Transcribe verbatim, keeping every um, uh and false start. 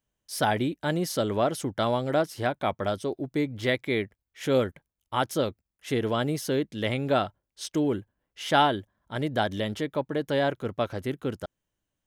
साडी आनी सलवार सूटावांगडाच ह्या कापडाचो उपेग जॅकेट, शर्ट, आचक, शेरवानी सयत लेहेंगा, स्टोल, शाल आनी दादल्यांचे कपडे तयार करपाखातीर करतात.